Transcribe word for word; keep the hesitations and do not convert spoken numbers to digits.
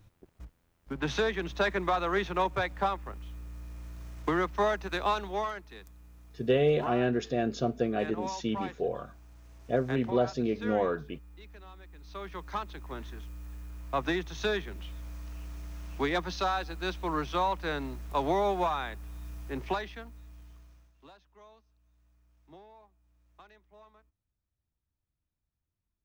The decisions taken by the recent OPEC conference. We refer to the unwarranted. Today, I understand something I didn't see before. Every blessing ignored. Economic and social consequences of these decisions. We emphasize that this will result in a worldwide inflation, less growth, more unemployment.